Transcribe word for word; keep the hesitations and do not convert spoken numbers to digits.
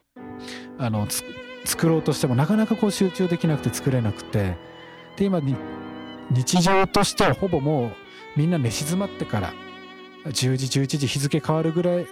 あのつ作ろうとしてもなかなかこう集中できなくて作れなくて、で今に日常としてはほぼもうみんな寝静まってからじゅうじじゅういちじ日付変わるぐらい